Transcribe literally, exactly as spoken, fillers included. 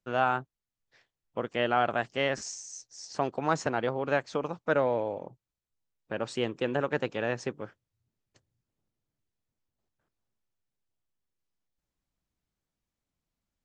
da, porque la verdad es que es- son como escenarios burde absurdos, pero, pero sí entiendes lo que te quiere decir, pues.